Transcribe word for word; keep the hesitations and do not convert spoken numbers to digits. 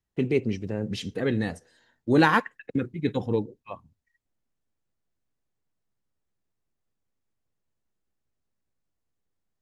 في البيت، مش بتا... مش بتقابل ناس. والعكس لما بتيجي تخرج. اه.